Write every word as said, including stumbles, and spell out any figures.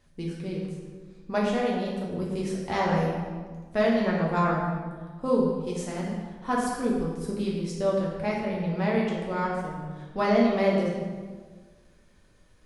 these kids, by sharing it with his ally, Ferdinand of Aragon, who, he said, had scrupled to give his daughter Catherine in marriage to Arthur, while any man